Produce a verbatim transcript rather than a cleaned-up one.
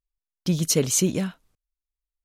Digitalisere